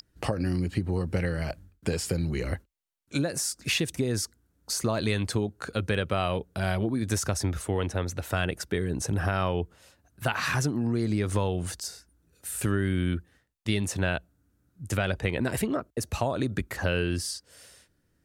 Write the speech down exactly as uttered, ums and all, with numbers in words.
partnering with people who are better at this than we are. Let's shift gears slightly and talk a bit about uh, what we were discussing before in terms of the fan experience and how that hasn't really evolved through the internet developing. And I think that is partly because